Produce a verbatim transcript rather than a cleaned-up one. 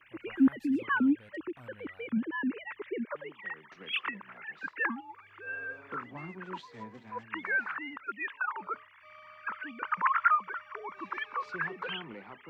but perhaps is a little bit unreliable. I'm very dreadfully nervous. But why will you say that I'm mad? See how calmly, how